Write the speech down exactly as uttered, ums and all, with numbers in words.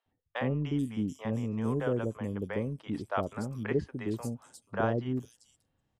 N D B यानी new development bank की स्थापना ब्रिक्स देशों ब्राजील,